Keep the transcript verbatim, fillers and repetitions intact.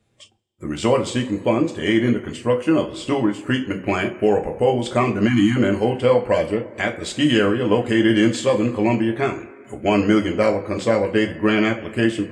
The resort is seeking funds to aid in the construction of a sewage treatment plant for a proposed condominium and hotel project at the ski area located in southern Columbia County. A one million dollars consolidated grant application